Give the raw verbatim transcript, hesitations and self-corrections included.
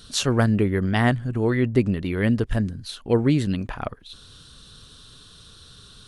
surrender your manhood or your dignity or independence or reasoning powers.